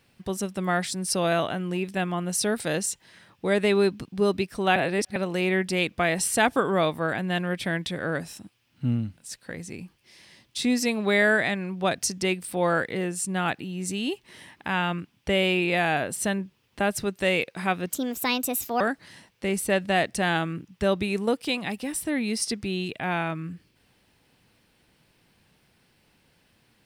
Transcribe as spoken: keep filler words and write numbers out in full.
samples of the Martian soil and leave them on the surface, where they will, will be collected at a later date by a separate rover and then returned to Earth. Hmm. That's crazy. Choosing where and what to dig for is not easy. Um, they uh, send. That's what they have a team of scientists for. They said that um, they'll be looking. I guess there used to be. Um,